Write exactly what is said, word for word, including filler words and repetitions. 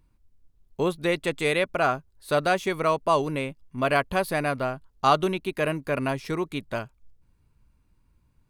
ਉਸ ਦੇ ਚਚੇਰੇ ਭਰਾ ਸਦਾਸ਼ਿਵਰਾਓ ਭਾਊ ਨੇ ਮਰਾਠਾ ਸੈਨਾ ਦਾ ਆਧੁਨਿਕੀਕਰਨ ਕਰਨਾ ਸ਼ੁਰੂ ਕੀਤਾ।